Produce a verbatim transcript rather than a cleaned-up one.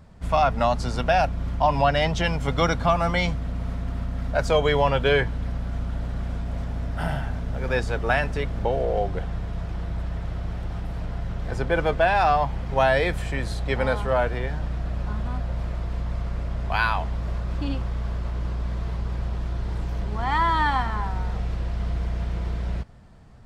Five knots is about on one engine for good economy. That's all we want to do. Look at this Atlantic Borg. There's a bit of a bow wave she's given oh. us right here. Uh-huh. Wow. Wow.